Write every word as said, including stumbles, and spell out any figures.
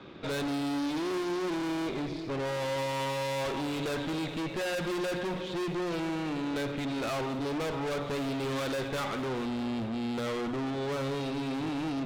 بني إسرائيل في الكتاب لتفسدن في الأرض مرتين ولتعلن علوا